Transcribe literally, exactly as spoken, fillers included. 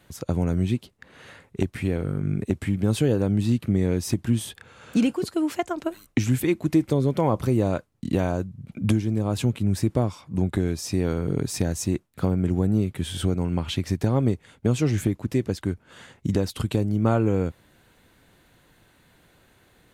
avant la musique. Et puis, euh, et puis bien sûr, il y a de la musique, mais euh, c'est plus... Il écoute ce que vous faites un peu ? Je lui fais écouter de temps en temps. Après, il y a, il y a deux générations qui nous séparent. Donc, euh, c'est, euh, c'est assez quand même éloigné, que ce soit dans le marché, et cetera. Mais bien sûr, je lui fais écouter parce qu'il a ce truc animal... Euh,